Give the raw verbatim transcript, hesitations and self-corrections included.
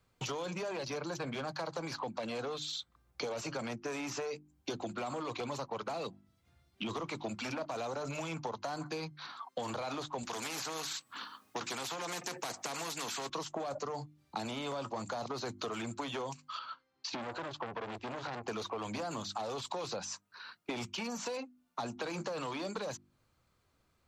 Yo el día de ayer les envié una carta a mis compañeros que básicamente dice que cumplamos lo que hemos acordado. Yo creo que cumplir la palabra es muy importante, honrar los compromisos, porque no solamente pactamos nosotros cuatro, Aníbal, Juan Carlos, Héctor Olimpo y yo, sino que nos comprometimos ante los colombianos a dos cosas. El quince al treinta de noviembre